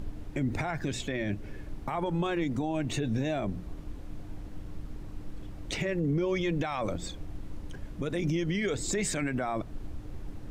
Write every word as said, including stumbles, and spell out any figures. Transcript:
in Pakistan, our money going to them, ten million dollars, but they give you a six hundred dollars.